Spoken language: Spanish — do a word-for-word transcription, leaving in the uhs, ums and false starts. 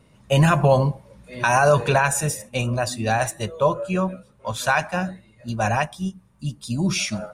En Japón, ha dado clases en las ciudades de Tokio, Osaka, Ibaraki y Kyushu.